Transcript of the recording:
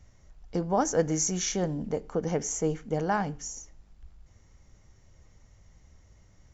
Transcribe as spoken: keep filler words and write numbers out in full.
IT was A decision that could have saved their lives